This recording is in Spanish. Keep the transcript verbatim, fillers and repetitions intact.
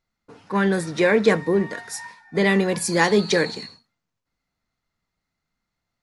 con los Georgia Bulldogs de la Universidad de Georgia.